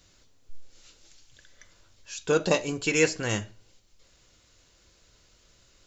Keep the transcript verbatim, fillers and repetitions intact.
что то интересное